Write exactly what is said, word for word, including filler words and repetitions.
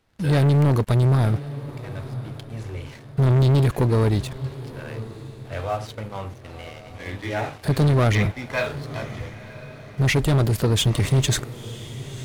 Я немного понимаю, но мне нелегко говорить. Это не важно. Наша тема достаточно техническая.